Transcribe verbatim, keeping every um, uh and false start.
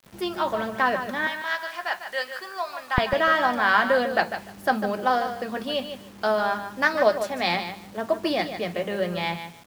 จริงออกกำลังกายแบบง่ายมากก็แค่แบบเดินขึ้นลงบันไดก็ได้แล้วนะเดินแบบสมมุติเราเป็นคนที่เออนั่งรถใช่ไหมแล้วก็เปลี่ยนเปลี่ยนไปเดินไง